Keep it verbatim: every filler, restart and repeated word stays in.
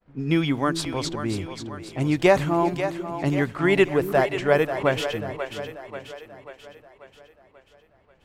knew you weren't supposed to be. And you get home, and you're greeted with that dreaded question.